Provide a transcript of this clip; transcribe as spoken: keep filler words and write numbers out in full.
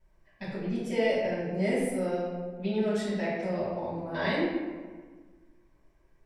Ako vidíte, dnes výnimočne takto online